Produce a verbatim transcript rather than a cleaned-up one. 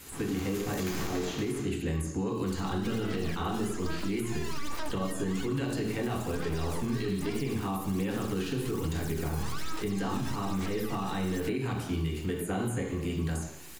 Für die Helfer im Kreis Schleswig-Flensburg, unter anderem in Arnis und Schleswig. Dort sind hunderte Keller vollgelaufen, im Wikinghafen mehrere Schiffe untergegangen. In Damp haben Helfer eine Reha-Klinik mit Sandsäcken gegen das